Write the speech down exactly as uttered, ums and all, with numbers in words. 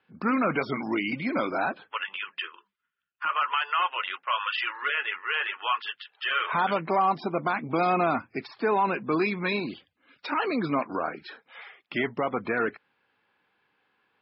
Bruno doesn't read, you know that. Wouldn't you do? How about my novel you promised you really, really wanted to do? Have a glance at the back burner. It's still on it, believe me. Timing's not right. Give Brother Derek...